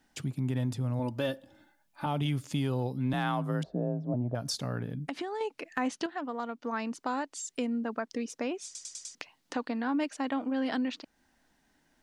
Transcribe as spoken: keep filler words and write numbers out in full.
which we can get into in a little bit. How do you feel now versus when you got started? I feel like I still have a lot of blind spots in the Web three space. Tokenomics, I don't really understand